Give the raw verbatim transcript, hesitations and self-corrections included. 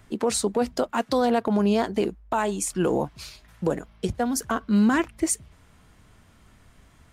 y por supuesto a toda la comunidad de País Lobo. Bueno, estamos a martes